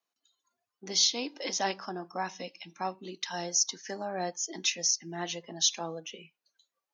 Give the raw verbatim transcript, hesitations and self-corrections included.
The shape is iconographic and probably ties to Filaret's interest in magic and astrology.